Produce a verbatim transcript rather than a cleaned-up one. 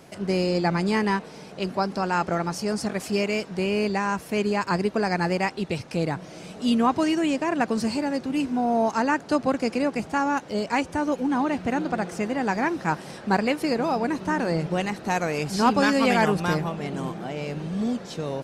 de la mañana en cuanto a la programación se refiere de la Feria Agrícola, Ganadera y Pesquera. Y no ha podido llegar la consejera de Turismo al acto porque creo que estaba eh, ha estado una hora esperando para acceder a la granja. Marlene Figueroa, buenas tardes. Buenas tardes. No sí, ha podido llegar menos, usted. Más o menos, eh, mucho.